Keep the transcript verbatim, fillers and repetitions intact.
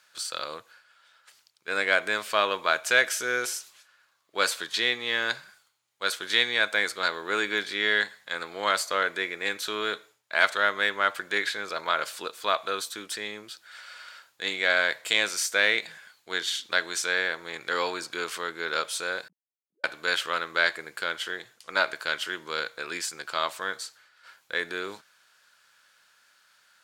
episode. Then I got them followed by Texas, West Virginia. West Virginia, I think it's going to have a really good year. And the more I started digging into it, after I made my predictions, I might have flip-flopped those two teams. Then you got Kansas State, which, like we say, I mean, they're always good for a good upset. Got the best running back in the country. Well, not the country, but at least in the conference, they do.